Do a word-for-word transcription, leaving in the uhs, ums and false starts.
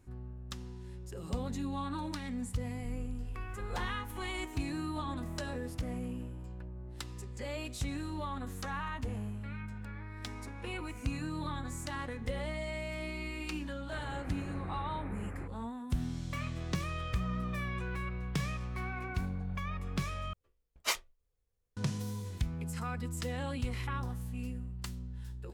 to hold you on a Wednesday, to laugh with you on a Thursday, to date you on a Friday, to be with you on a Saturday, to love you all week long. It's hard to tell you how I feel. The